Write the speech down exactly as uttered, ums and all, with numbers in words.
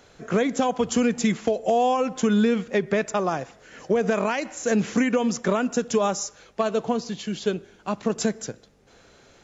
Greater opportunity for all to live a better life, where the rights and freedoms granted to us by the Constitution are protected.